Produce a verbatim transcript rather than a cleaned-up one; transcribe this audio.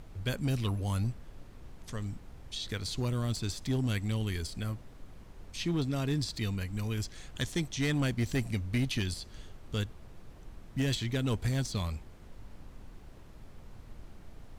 Bette Midler one from, she's got a sweater on, says Steel Magnolias. Now, she was not in Steel Magnolias. I think Jan might be thinking of Beaches, but yeah, she's got no pants on.